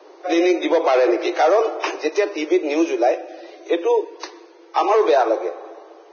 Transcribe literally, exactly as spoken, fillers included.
Clinic দিব পাৰে নেকি? কাৰণ যেতিয়া টিভিত নিউজ ওলায় এইটো আমাৰো বেয়া লাগে।